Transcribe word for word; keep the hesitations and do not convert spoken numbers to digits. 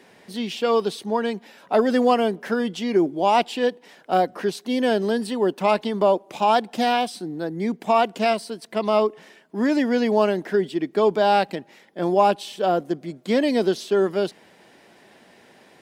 show this morning. I really want to encourage you to watch it. Uh, Christina and Lindsay were talking about podcasts and the new podcast that's come out. Really, really want to encourage you to go back and, and watch uh, the beginning of the service.